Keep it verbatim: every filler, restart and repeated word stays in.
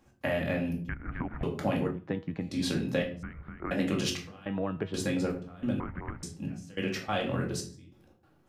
and, and to a point where you think you can do certain things. I think you'll just try more ambitious things over time, and it's necessary to try in order to succeed.